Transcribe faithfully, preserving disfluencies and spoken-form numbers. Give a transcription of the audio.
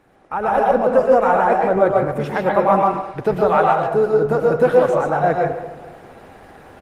على قد ما تقدر على اكمل وجه. مفيش حاجه طبعا بتفضل على بتخلص على اكل